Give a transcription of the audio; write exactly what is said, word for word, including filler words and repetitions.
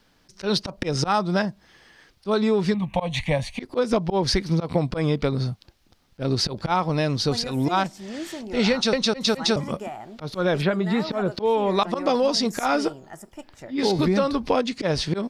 O trânsito tá pesado, né? Tô ali ouvindo o podcast. Que coisa boa, você que nos acompanha aí pelo, pelo seu carro, né? No seu celular. Tem gente, gente, gente, gente Pastor Leve já me disse, olha, tô lavando a louça em casa e escutando o podcast, viu?